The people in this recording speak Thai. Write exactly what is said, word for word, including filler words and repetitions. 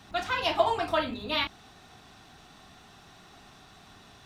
ก็ใช่ไงเพราะมึงเป็นคนอย่างนี้ไง